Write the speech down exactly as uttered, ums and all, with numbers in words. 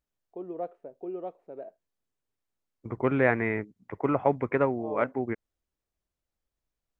كله ركفه، كله ركفه بقى. بكل يعني بكل حب كده اه. وقلبه بي...